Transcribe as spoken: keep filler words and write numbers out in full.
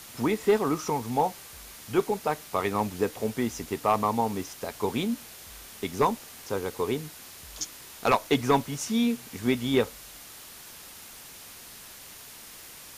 Vous pouvez faire le changement de contact. Par exemple, vous êtes trompé, c'était pas à maman, mais c'était à Corinne. Exemple, message à Corinne. Alors, exemple ici, je vais dire